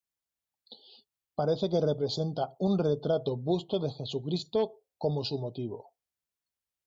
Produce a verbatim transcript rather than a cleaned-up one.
Parece que representa un retrato busto de Jesucristo como su motivo.